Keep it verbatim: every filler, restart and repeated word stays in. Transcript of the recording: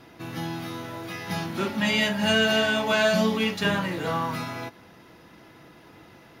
But me and her, well, we've done it all.